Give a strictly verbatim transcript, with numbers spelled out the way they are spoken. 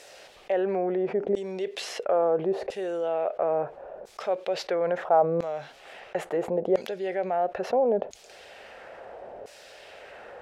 alle mulige hyggelige nips og lyskæder og kopper stående fremme. Og, altså det er sådan et hjem, der virker meget personligt.